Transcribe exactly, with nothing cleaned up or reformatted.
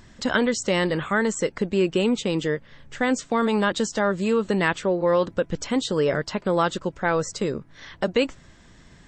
To understand and harness it could be a game changer, transforming not just our view of the natural world but potentially our technological prowess too. A big